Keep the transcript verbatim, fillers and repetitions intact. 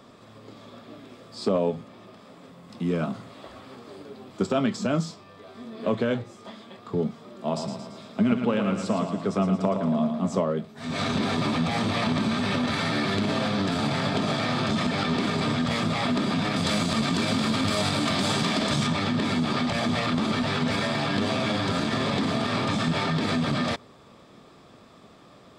So, yeah. Does that make sense? Okay? Cool. Awesome. I'm gonna play another song because I've been talking a lot. I'm sorry.